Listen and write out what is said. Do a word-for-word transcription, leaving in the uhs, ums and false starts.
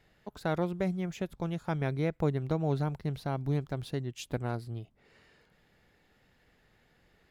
Ak sa rozbehnem, všetko nechám jak je, pôjdem domov, zamknem sa a budem tam sedieť štrnásť dní.